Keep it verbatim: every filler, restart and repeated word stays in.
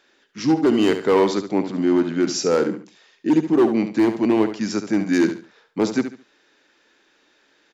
Julga minha causa contra o meu adversário. Ele por algum tempo não a quis atender, mas depois